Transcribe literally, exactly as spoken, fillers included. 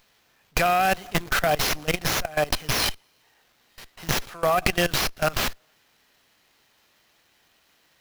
God in Christ laid aside his, his prerogatives of